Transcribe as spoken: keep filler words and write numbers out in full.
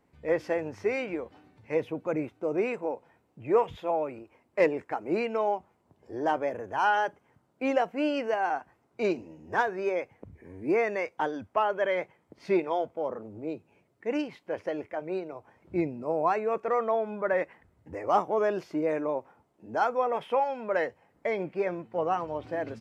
Es sencillo. Jesucristo dijo, yo soy el camino, la verdad y la vida, y nadie viene al Padre sino por mí. Cristo es el camino, y no hay otro nombre debajo del cielo dado a los hombres en quien podamos ser